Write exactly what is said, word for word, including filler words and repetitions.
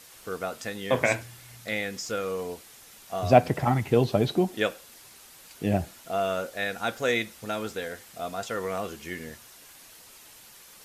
for about ten years. Okay. And so... Um, Is that Taconic Hills High School? Yep. Yeah. Uh, and I played when I was there. Um, I started when I was a junior.